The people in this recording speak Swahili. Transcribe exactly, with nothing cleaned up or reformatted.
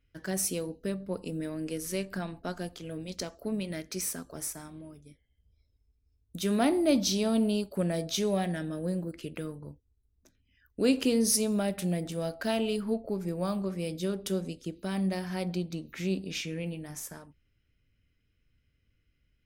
na kasi ya upepo imeongezeka mpaka kilomita kumi na tisa kwa saa moja. Jumanne jioni kuna jua na mawingu kidogo. Wiki nzima tuna jua kali huku viwango vya joto vikipanda hadi digrii ishirini na saba.